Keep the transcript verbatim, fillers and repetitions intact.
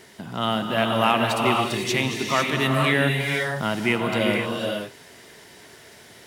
uh, that allowed us to be able to change the carpet in here, uh, to be able to